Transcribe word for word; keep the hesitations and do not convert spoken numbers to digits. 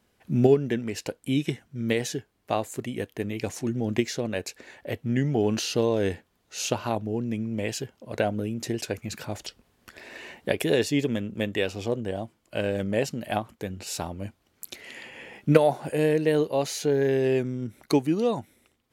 Månen den mister ikke masse, bare fordi at den ikke er fuldmåne. Det er ikke sådan, at, at nymåne, så, øh, så har månen ingen masse, og dermed ingen tiltrækningskraft. Jeg er ked af at sige det, men, men det er altså sådan, det er. Øh, massen er den samme. Nå, øh, lad os øh, gå videre.